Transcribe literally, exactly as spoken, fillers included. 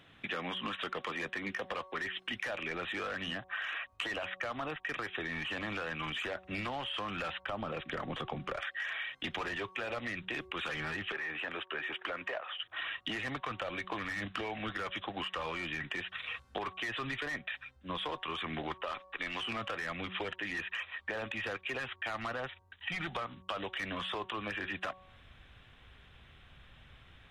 digamos, nuestra capacidad técnica para poder explicarle a la ciudadanía que las cámaras que referencian en la denuncia no son las cámaras que vamos a comprar. Y por ello, claramente, pues hay una diferencia en los precios planteados. Y déjeme contarle con un ejemplo muy gráfico, Gustavo y oyentes, por qué son diferentes. Nosotros en Bogotá tenemos una tarea muy fuerte y es garantizar que las cámaras sirvan para lo que nosotros necesitamos.